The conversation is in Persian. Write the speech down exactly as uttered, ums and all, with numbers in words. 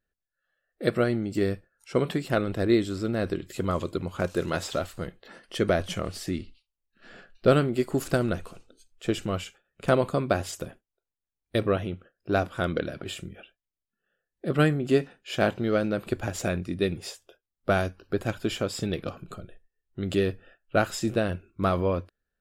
ابراهیم میگه شما توی کلانتری اجازه ندارید که مواد مخدر مصرف کنید. چه بدشانسی. دانا میگه کوفتم نکن. چشماش کماکان بستن. ابراهیم لبخند به لبش میاره. ابراهیم میگه شرط میبندم که پسندیده نیست. بعد به تخت شاسی نگاه میکنه. میگه رقصیدن، مواد،